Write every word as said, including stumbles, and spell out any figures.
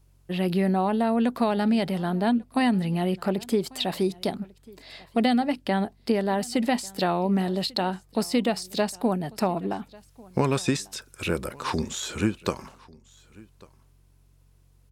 regionala och lokala meddelanden och ändringar i kollektivtrafiken. Och denna vecka delar sydvästra och mellersta och sydöstra Skåne tavla. Och allra sist redaktionsrutan.